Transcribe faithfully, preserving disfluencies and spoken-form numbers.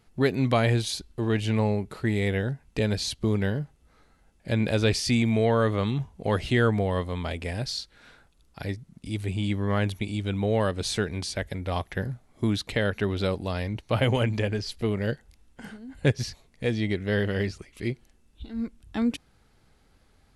written by his original creator, Dennis Spooner. And as I see more of him, or hear more of him, I guess, I even he reminds me even more of a certain Second Doctor, whose character was outlined by one Dennis Spooner, mm-hmm. as, as you get very, very sleepy. I'm, I'm